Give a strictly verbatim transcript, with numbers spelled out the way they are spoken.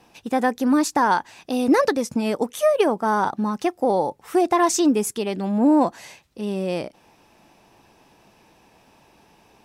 いただきました。えー、なんとですね、お給料が、まあ結構増えたらしいんですけれども、えー、